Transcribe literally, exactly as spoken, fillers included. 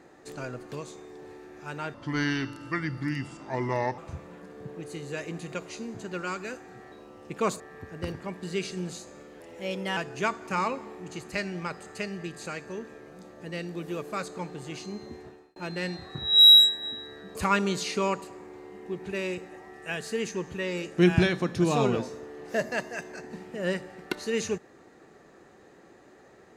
style of course, and I play very brief alap, which is uh, introduction to the raga, because and then compositions in uh, jap tal, which is ten mat ten beat cycle, and then we'll do a fast composition, and then time is short. We'll play. Uh, Sirish will play. We'll uh, play for two hours. uh, Sirish will.